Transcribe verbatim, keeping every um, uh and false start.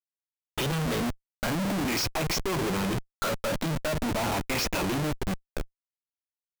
Finalment, en un congrés extraordinari, es va intentar aprovar aquesta línia.